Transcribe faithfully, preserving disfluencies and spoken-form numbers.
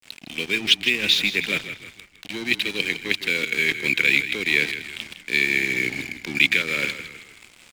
¿Lo ve usted así de claro? Yo he visto dos encuestas eh, contradictorias eh, publicadas